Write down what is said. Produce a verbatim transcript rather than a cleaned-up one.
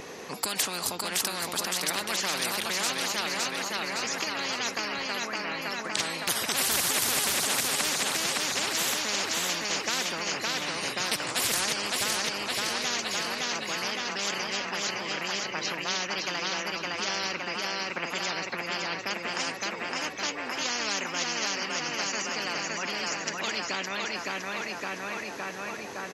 Con su hijo, con esto, bueno, pues también vamos a ver. Es que no hay una cabeza buena. Su madre que la madre que la guiar, guiar, prefería destruir la carta, la carta, la cantidad de barbaridades, las cosas que la memoria histórica, no, histórica, no, histórica, no, histórica, no.